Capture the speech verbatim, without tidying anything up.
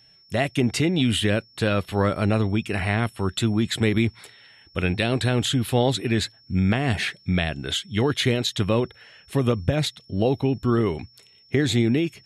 That continues yet uh, for another week and a half or two weeks maybe. But in downtown Sioux Falls, it is Mash Madness, your chance to vote for the best local brew. Here's a unique